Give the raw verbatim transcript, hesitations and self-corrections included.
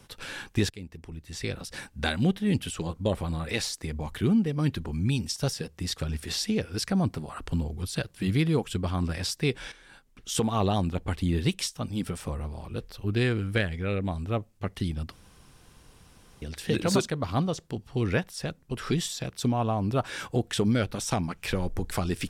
Det ska inte politiseras. Däremot är det ju inte så att bara för att man har S D-bakgrund är man ju inte på minsta sätt diskvalificerad. Det ska man inte vara på något sätt. Vi vill ju också behandla S D som alla andra partier i riksdagen inför förra valet. Och det vägrar de andra partierna då. Helt fel. Man ska behandlas på, på rätt sätt, på ett schysst sätt som alla andra och så möta samma krav på kvalifikationer